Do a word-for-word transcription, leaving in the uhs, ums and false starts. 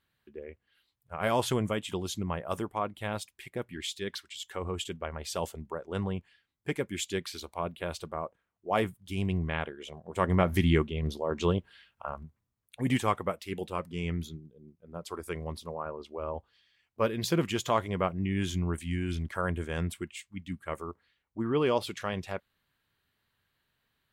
today. I also invite you to listen to my other podcast, Pick Up Your Sticks, which is co-hosted by myself and Brett Lindley. Pick Up Your Sticks is a podcast about why gaming matters, and we're talking about video games largely. Um, we do talk about tabletop games and, and, and that sort of thing once in a while as well. But instead of just talking about news and reviews and current events, which we do cover, we really also try and tap